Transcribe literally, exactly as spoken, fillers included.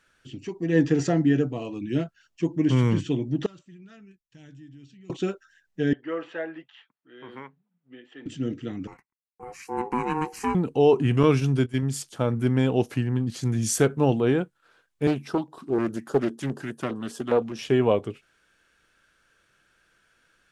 Çok böyle enteresan bir yere bağlanıyor. Çok böyle Hmm. sürpriz sonu. Bu tarz filmler mi tercih ediyorsun yoksa e, görsellik e, Hı hı. mi senin için ön planda? Şimdi benim için o immersion dediğimiz kendimi o filmin içinde hissetme olayı en çok e, dikkat ettiğim kriter. Mesela bu şey vardır.